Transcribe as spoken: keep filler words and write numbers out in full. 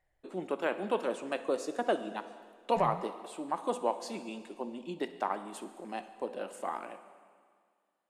punto tre punto tre su macOS Catalina. Trovate su Marcosbox il link con i dettagli su come poter fare.